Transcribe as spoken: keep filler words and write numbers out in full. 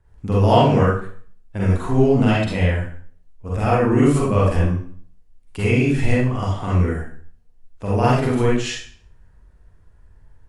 The long work and the cool night air, without a roof above him, gave him a hunger, the like of which